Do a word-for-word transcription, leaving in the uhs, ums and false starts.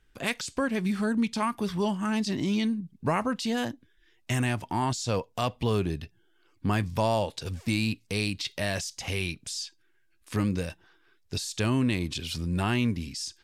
expert. Have you heard me talk with Will Hines and Ian Roberts yet? And I've also uploaded my vault of V H S tapes from the, the Stone Ages, the nineties,